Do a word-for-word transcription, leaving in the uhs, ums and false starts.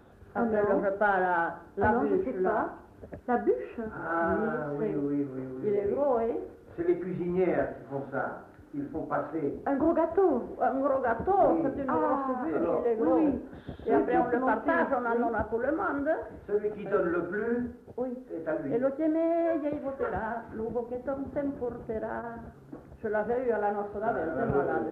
Ah, ben, je prépare la, la bûche, là. La bûche? Ah, oui, oui, oui, oui. Il est gros, hein? C'est les cuisinières qui font ça. Ils font passer... Un gros gâteau. Un gros gâteau, oui. C'est une ah, grosse bûche, alors, il est gros. Oui. Et après, on le partage, on en donne à tout le monde. Celui qui donne le plus, oui. C'est à lui. Et lo chiamei voterà, l'uovo che ton temporterà. Ce l'avais eu à la noce d'Avel,